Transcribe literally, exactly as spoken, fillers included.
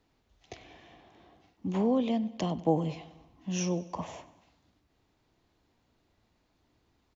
болен тобой жуков